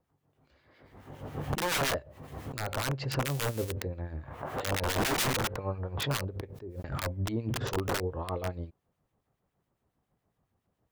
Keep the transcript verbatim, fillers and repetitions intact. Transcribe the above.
இல்லை நான் கான்சியஸாக குழந்தை பெற்றுக்கினேன், எனக்கு லைஃப் பெற்றுக்கணுன்னு இருந்துச்சு, நான் வந்து பெற்றுக்கினேன் அப்படின்ட்டு சொல்கிற ஒரு ஆளாக நீ